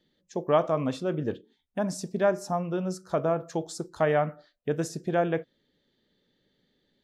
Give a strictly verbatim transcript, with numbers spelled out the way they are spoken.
çok rahat anlaşılabilir. Yani spiral sandığınız kadar çok sık kayan ya da spiralle